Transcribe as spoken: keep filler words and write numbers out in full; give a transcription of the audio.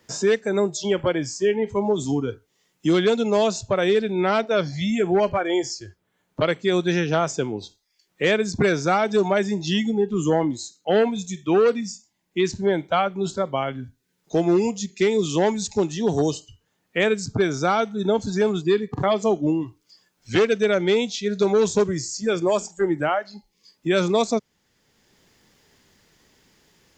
seca não tinha parecer nem formosura, e olhando nós para ele, nada havia boa aparência, para que o desejássemos. Era desprezado e o mais indigno entre os homens, homens de dores e experimentado nos trabalhos, como um de quem os homens escondiam o rosto. Era desprezado e não fizemos dele causa algum. Verdadeiramente, ele tomou sobre si as nossas enfermidades e as nossas